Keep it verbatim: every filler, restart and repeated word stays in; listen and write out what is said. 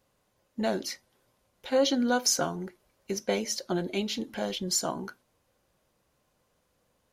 Note: Persian Love Song is based on an ancient Persian song.